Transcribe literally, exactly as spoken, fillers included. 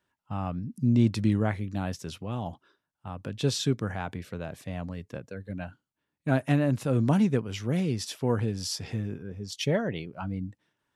um, need to be recognized as well. Uh, but just super happy for that family that they're going to, you know, and, and so the money that was raised for his, his, his charity, I mean,